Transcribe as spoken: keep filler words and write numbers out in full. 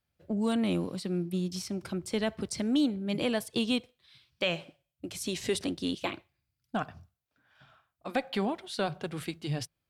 ugerne jo, som vi ligesom kom tættere på termin, men ellers ikke, da man kan sige, fødslen gik i gang. Nej. Og hvad gjorde du så, da du fik de her